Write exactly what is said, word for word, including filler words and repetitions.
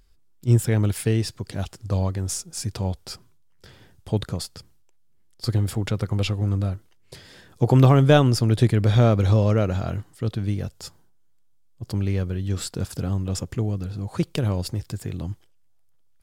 Instagram eller Facebook at dagens citat podcast. Så kan vi fortsätta konversationen där. Och om du har en vän som du tycker behöver höra det här för att du vet att de lever just efter andras applåder, så skicka det här avsnittet till dem.